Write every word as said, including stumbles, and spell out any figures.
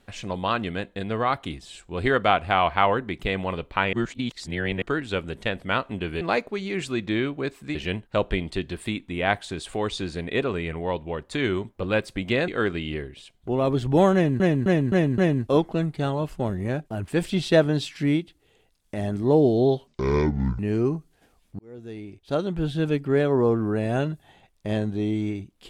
national monument in the Rockies. We'll hear about how Howard became one of the pioneers of the tenth Mountain Division, like we usually do with the division, helping to defeat the Axis forces in Italy in World War Two. But let's begin the early years. Well, I was born in, in, in, in, in Oakland, California, on fifty-seventh Street and Lowell Avenue, where the Southern Pacific Railroad ran and the